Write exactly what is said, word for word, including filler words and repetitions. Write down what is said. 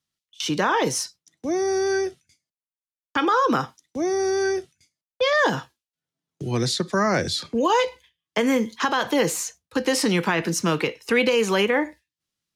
she dies. What? Her mama. What? Yeah. What a surprise. What? And then how about this? Put this in your pipe and smoke it. Three days later,